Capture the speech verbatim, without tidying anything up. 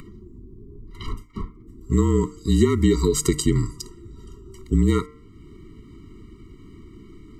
Но я бегал с таким. У меня